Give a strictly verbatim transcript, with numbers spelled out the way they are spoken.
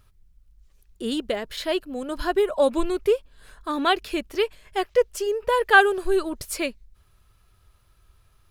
এই ব্যবসায়িক মনোভাবের অবনতি আমার ক্ষেত্রে একটা চিন্তার কারণ হয়ে উঠছে।